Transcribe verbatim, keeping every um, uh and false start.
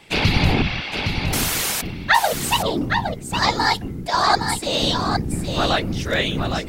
I like singing. I like singing. I like dancing. I like dancing. I like trains. I like